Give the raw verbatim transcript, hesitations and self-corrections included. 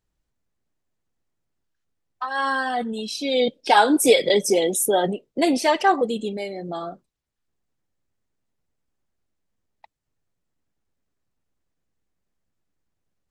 啊，你是长姐的角色，你那你是要照顾弟弟妹妹吗？